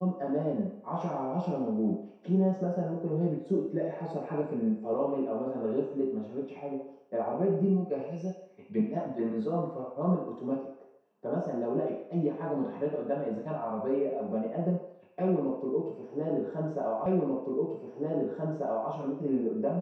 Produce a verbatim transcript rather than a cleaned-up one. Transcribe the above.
نظام أمان عشرة على عشرة موجود، في ناس مثلًا ممكن وهي بتسوق تلاقي حصل حاجة في الفرامل أو مثلًا غفلت ما شافتش حاجة، العربيات دي مجهزة بن بنظام فرامل أوتوماتيك، فمثلًا لو لقت أي حاجة متحركة قدامها إذا كان عربية أو بني آدم، أول ما بتلقطه في خلال الخمسة أو ع أول ما بتلقطه في خلال الخمسة أو عشرة متر اللي قدامها